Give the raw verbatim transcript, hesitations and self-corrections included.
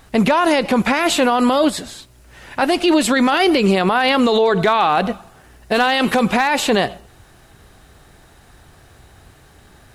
And God had compassion on Moses. I think He was reminding him, I am the Lord God, and I am compassionate.